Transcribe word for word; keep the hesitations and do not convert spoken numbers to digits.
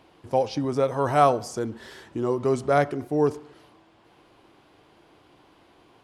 He thought she was at her house, and, you know, it goes back and forth.